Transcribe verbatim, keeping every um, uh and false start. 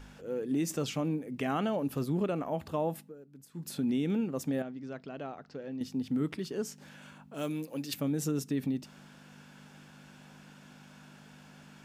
äh, lese das schon gerne und versuche dann auch drauf Bezug zu nehmen, was mir ja, wie gesagt, leider aktuell nicht, nicht möglich ist. Ähm, und ich vermisse es definitiv.